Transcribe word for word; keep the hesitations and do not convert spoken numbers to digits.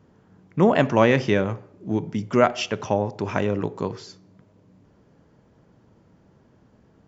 no employer here would begrudge the call to hire locals